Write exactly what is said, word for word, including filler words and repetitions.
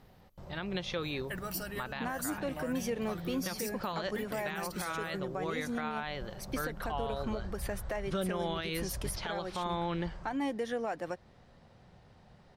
And I'm going to show you my battle cry. Только мизерную пенсию, обуреваемую бесчетными болезнями, список которых мог бы составить целый медицинский справочник. Она и дожила до